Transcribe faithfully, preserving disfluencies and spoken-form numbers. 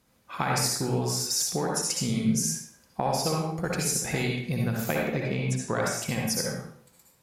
High school's sports teams also participate in the fight against breast cancer.